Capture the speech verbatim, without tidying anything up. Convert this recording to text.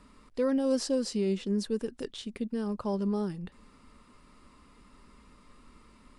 There were no associations with it that she could now call to mind.